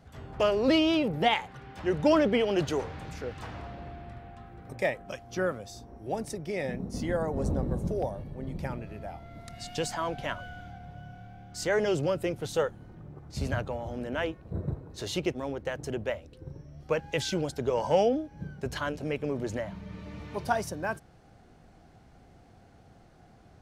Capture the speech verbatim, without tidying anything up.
Believe that. You're going to be on the jury. I'm sure. Okay, but Jervis, once again, Sierra was number four when you counted it out. It's just how I'm counting. Sierra knows one thing for certain. She's not going home tonight, so she can run with that to the bank. But if she wants to go home, the time to make a move is now. Well, Tyson, that's